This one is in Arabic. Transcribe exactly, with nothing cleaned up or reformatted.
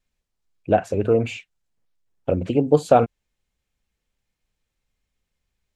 لا، سابته يمشي. فلما تيجي تبص على